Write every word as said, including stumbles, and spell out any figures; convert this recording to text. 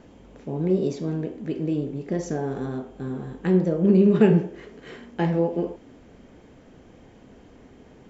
for me is one week weekly because uh uh I'm the only one I will